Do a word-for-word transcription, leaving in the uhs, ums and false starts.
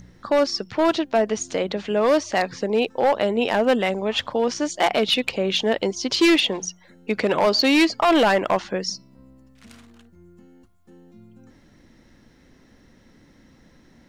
Course supported by the state of Lower Saxony or any other language courses at educational institutions. You can also use online offers.